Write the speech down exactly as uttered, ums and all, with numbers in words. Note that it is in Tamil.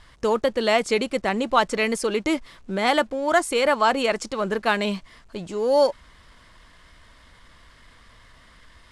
தோட்டத்துல செடிக்கு தண்ணி பாய்ச்சறேன்னு சொல்லிட்டு மேல பூரா சேர வாரி இறைச்சிட்டு வந்திருக்கானே, ஐயோ.